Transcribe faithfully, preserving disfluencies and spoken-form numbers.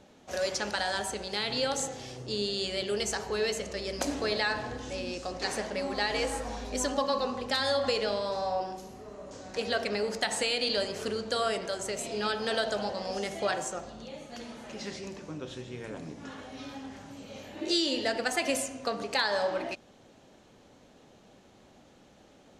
Aprovechan para dar seminarios y de lunes a jueves estoy en mi escuela de, con clases regulares. Es un poco complicado, pero es lo que me gusta hacer y lo disfruto, entonces no, no lo tomo como un esfuerzo. ¿Qué se siente cuando se llega a la meta? Y lo que pasa es que es complicado, porque